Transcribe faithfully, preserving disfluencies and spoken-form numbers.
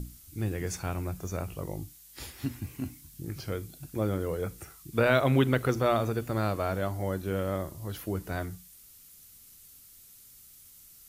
négy egész három lett az átlagom. Úgyhogy nagyon jól jött. De amúgy meg közben az egyetem elvárja, hogy, hogy full time.